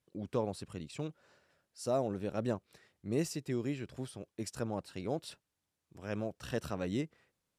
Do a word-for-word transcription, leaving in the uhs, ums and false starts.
ou tort dans ses prédictions, ça on le verra bien. Mais ces théories, je trouve, sont extrêmement intrigantes, vraiment très travaillées,